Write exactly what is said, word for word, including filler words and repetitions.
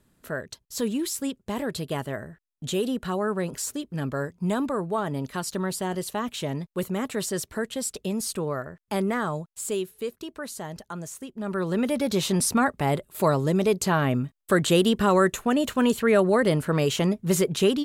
so you sleep better together. J D Power ranks Sleep Number number one in customer satisfaction with mattresses purchased in-store. And now, save fifty percent on the Sleep Number Limited Edition Smart Bed for a limited time. For J D Power twenty twenty-three award information, visit j d